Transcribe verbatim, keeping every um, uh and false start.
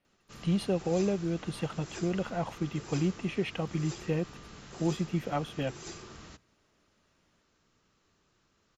Diese Rolle würde sich natürlich auch für die politische Stabilität positiv auswirken.